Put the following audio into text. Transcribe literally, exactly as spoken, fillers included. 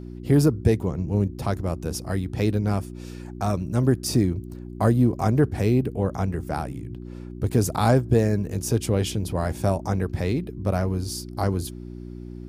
Here's a big one when we talk about this. Are you paid enough? Um, number two, are you underpaid or undervalued? Because I've been in situations where I felt underpaid, but I was I was